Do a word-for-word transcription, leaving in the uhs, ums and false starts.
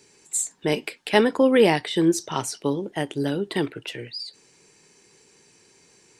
Make chemical reactions possible at low temperatures.